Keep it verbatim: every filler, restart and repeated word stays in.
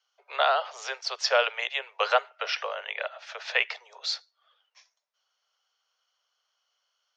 Na, sind soziale Medien Brandbeschleuniger für Fake News?